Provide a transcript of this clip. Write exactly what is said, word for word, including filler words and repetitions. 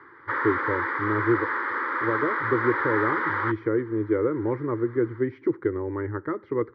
Tylko na żywo. Uwaga, do wieczora, dzisiaj w niedzielę, można wygrać wejściówkę na Oh My Hacka. Trzeba